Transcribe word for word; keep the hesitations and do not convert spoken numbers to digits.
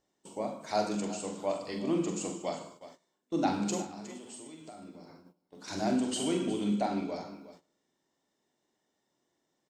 가드 족속과 에브론 족속과 또 남쪽 아비 족속의 땅과 또 가나안 족속의 모든 땅과